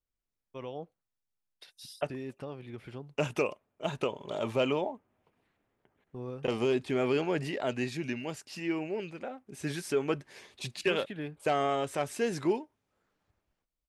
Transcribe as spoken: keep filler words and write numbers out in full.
Valorant, Att- c'est éteint avec League of Legends. Attends, attends, là, Valorant? Ouais. T'as vrai- Tu m'as vraiment dit un des jeux les moins skillés au monde là? C'est juste c'est en mode tu Moi, tires. ce qu'il est. C'est un, c'est un C S G O